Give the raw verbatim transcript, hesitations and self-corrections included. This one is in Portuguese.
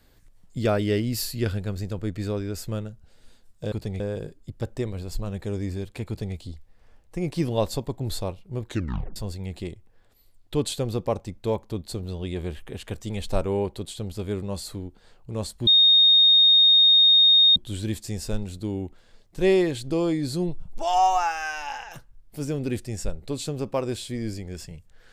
E aí é isso, e arrancamos então para o episódio da semana. Uh, que eu tenho, uh, e para temas da semana quero dizer, o que é que eu tenho aqui? Tenho aqui de um lado, só para começar, uma pequena açãozinha aqui. Todos estamos a parte de TikTok, todos estamos ali a ver as cartinhas tarot, todos estamos a ver o nosso, o nosso puto dos drifts insanos do três, dois, um, boa! Fazer um drift insano. Todos estamos a par destes videozinhos assim.